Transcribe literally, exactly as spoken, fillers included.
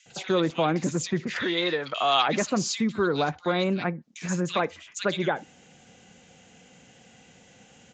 It's really fun because it's super creative. Uh, I guess I'm super left brain. I because it's like it's like you got